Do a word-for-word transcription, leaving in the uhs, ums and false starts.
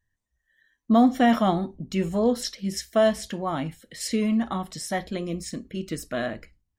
Montferrand divorced his first wife soon after settling in Saint Petersburg.